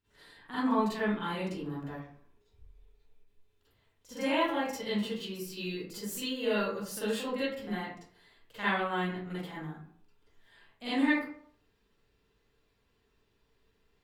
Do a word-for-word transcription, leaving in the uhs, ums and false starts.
and long-term I O D member. Today I'd like to introduce you to C E O of Social Good Connect, Caroline McKenna. In her